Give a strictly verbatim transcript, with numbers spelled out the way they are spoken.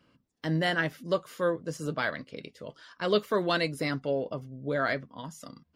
And then I look for, this is a Byron Katie tool. I look for one example of where I'm awesome.